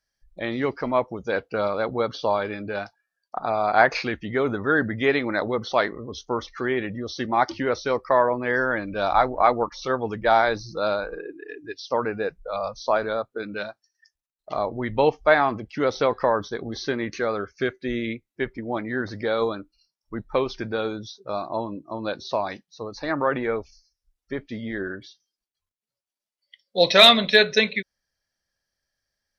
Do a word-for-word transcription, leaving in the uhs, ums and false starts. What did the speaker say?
and you'll come up with that uh, that website. And uh, uh, actually, if you go to the very beginning when that website was first created, you'll see my Q S L card on there. And uh, I, I worked several of the guys uh, that started that uh, site up, and uh, uh, we both found the Q S L cards that we sent each other fifty, fifty-one years ago, and we posted those uh, on on that site. So it's ham radio fifty years. Well, Tom and Ted, thank you